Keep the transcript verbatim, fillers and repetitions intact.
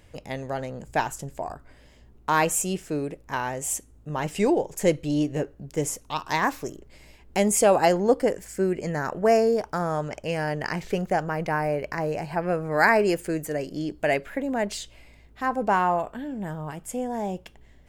and running fast and far. I see food as my fuel to be the this athlete. And so I look at food in that way, um, and I think that my diet, I, I have a variety of foods that I eat, but I pretty much have about, I don't know, I'd say like